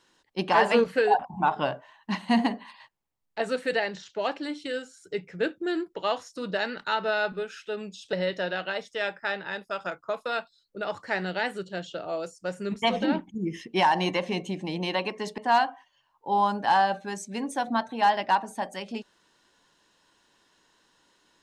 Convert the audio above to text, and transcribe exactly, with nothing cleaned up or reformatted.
Egal, also welchen für, Sport ich mache. Also für dein sportliches Equipment brauchst du dann aber bestimmt Behälter. Da reicht ja kein einfacher Koffer und auch keine Reisetasche aus. Was nimmst definitiv. du da? Ja, nee, definitiv nicht. Nee, da gibt es später. Und äh, fürs Windsurf-Material, da gab es tatsächlich